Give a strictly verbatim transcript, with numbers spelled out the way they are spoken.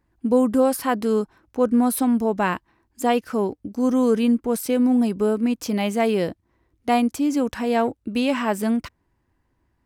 बौद्ध सादु पद्मसम्भबा, जायखौ गुरु रिनपछे मुङैबो मिथिनाय जायो, दाइनथि जौथाइयाव बे हाजों